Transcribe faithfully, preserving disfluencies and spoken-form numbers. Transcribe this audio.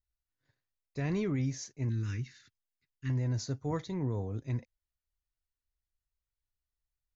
Danny Reese in "Life" and in a supporting role in